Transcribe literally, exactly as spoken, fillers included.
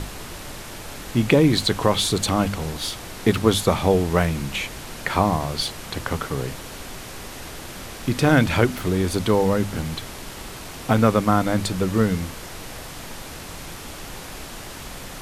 He gazed across the titles. It was the whole range, cars to cookery. He turned hopefully as the door opened. Another man entered the room.